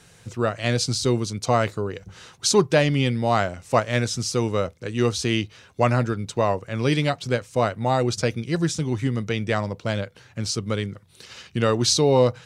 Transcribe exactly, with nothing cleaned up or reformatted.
throughout Anderson Silva's entire career. We saw Damian Maia fight Anderson Silva at U F C one twelve, and leading up to that fight, Maia was taking every single human being down on the planet and submitting them. You know, we saw